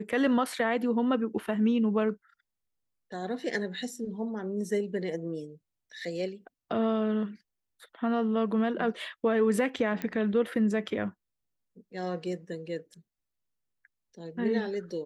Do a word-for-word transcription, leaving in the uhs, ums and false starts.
بيتكلم مصري عادي وهم بيبقوا فاهمينه برضه. تعرفي انا بحس ان هم عاملين زي البني ادمين. تخيلي. آه سبحان الله، جمال قوي. و- وذكي على فكرة، الدولفين ذكي قوي. اه جدا جدا. طيب مين ايوه. عليه الدور؟